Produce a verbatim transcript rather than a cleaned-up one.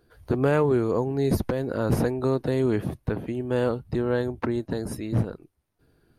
The male will only spend a single day with the female during breeding season.